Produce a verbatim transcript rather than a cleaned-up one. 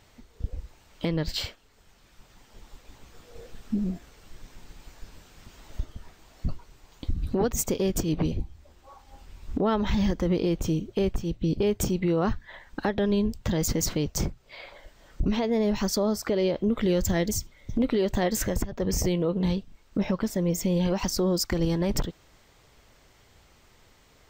energy. Mm. What is the A T P? Waa maxay hadaba A T P? A T P waa adenine triphosphate. maxaadana waxa soo hoos galaya nucleotides. nucleotides kaas hadaba sideen ognahay wuxuu ka sameeysan yahay waxa soo hoos galaya nitric